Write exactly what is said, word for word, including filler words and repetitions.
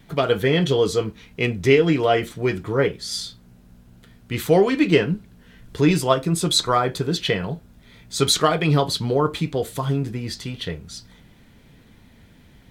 about evangelism in daily life with grace. Before we begin, please like and subscribe to this channel. Subscribing helps more people find these teachings.